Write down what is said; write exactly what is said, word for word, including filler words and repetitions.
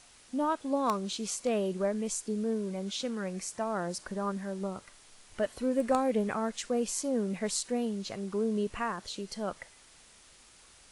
Not long she stayed where misty moon and shimmering stars could on her look, but through the garden archway soon her strange and gloomy path she took.